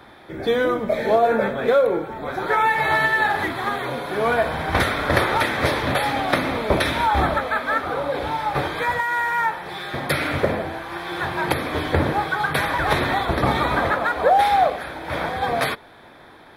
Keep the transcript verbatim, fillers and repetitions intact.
two, one, go! Do it!